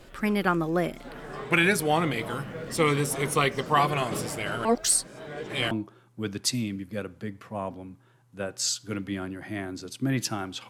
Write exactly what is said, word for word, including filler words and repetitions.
printed on the lid. But it is Wanamaker, so this it's like the provenance is there. Yeah. With the team, you've got a big problem that's going to be on your hands. That's many times